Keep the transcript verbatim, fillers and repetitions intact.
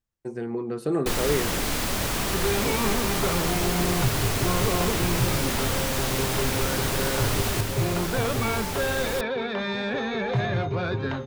Desde el mundo, eso no lo sabía.